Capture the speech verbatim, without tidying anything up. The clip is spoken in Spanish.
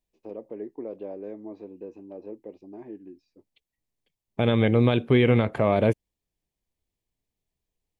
tercera película ya leemos el desenlace del personaje y listo. Bueno, menos mal pudieron acabar así.